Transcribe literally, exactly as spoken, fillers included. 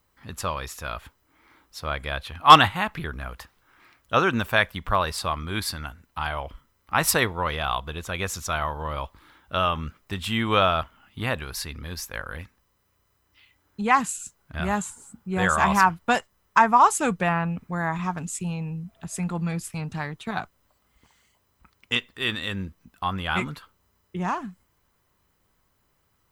It's always tough. So I got you. On a happier note, other than the fact you probably saw moose in Isle, I say Royale, but it's I guess it's Isle Royale. Um, did you? Uh, you had to have seen moose there, right? Yes, yeah. yes, yes. I awesome. have, but I've also been where I haven't seen a single moose the entire trip. It in in on the island. It, yeah.